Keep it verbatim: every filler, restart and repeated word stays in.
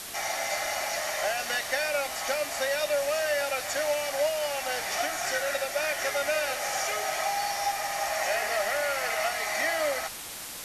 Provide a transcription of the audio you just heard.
And McAdams comes the other way on a two-on-one and shoots it into the back of the net.